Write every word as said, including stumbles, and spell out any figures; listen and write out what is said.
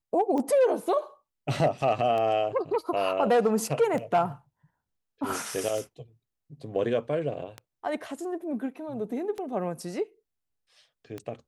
어? 어떻게 알았어? 하하하. 아, 아, 내가 너무 쉽게 냈다. 그 내가 좀, 좀 머리가 빨라. 아니, 가전제품이 그렇게 많은데 어떻게 핸드폰을 바로 맞추지? 그 딱